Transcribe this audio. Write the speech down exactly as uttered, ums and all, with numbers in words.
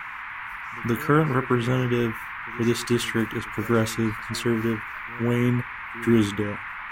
The current representative for this district is Progressive Conservative Wayne Drysdale.